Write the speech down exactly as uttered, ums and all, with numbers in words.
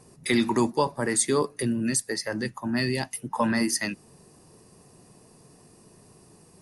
El grupo apareció en un especial de comedia en Comedy Central.